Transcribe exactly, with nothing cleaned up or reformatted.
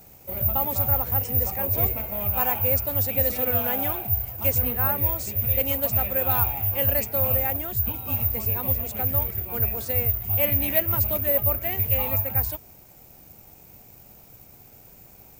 Vamos a trabajar sin descanso para que esto no se quede solo en un año, que sigamos teniendo esta prueba el resto de años y que sigamos buscando, bueno, pues eh, el nivel más top de deporte, que en este caso